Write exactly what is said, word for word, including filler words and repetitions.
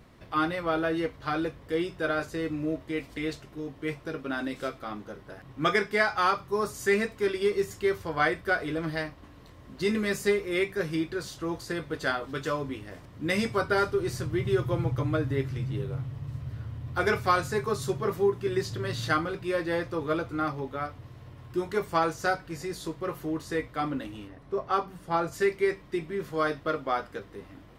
आने वाला ये फल कई तरह से मुंह के टेस्ट को बेहतर बनाने का काम करता है। मगर क्या आपको सेहत के लिए इसके फवाइद का इल्म है, जिनमें से एक हीट स्ट्रोक से बचाव बचाव भी है? नहीं पता तो इस वीडियो को मुकम्मल देख लीजिएगा। अगर फालसे को सुपर फूड की लिस्ट में शामिल किया जाए तो गलत ना होगा, क्योंकि फालसा किसी सुपर फूड से कम नहीं है। तो अब फालसे के तिब्बी फवाइद पर बात करते हैं।